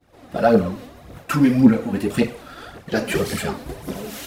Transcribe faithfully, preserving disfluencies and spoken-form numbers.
Voilà, euh, tous mes moules auraient été prêts. Là, tu aurais pu faire.